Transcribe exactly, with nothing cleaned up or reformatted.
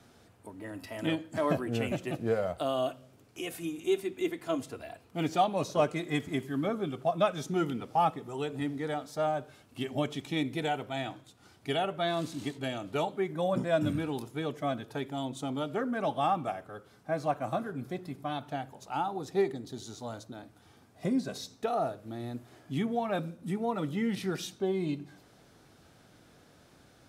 or Garantano, yeah. however he changed it. Yeah. Uh, if he if it, if it comes to that. And it's almost like if if you're moving the not just moving the pocket, but letting him get outside, get what you can, get out of bounds. Get out of bounds and get down. Don't be going down the middle of the field trying to take on somebody. Their middle linebacker has like one hundred fifty-five tackles. Iowa's Higgins is his last name. He's a stud, man. You want to you want to use your speed.